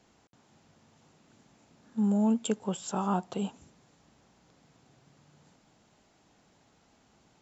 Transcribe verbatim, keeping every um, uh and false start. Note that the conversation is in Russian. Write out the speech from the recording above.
мультик усатый